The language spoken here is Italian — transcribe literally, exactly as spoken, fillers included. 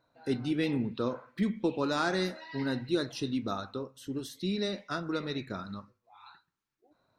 È divenuto più popolare un addio al celibato sullo stile anglo-americano.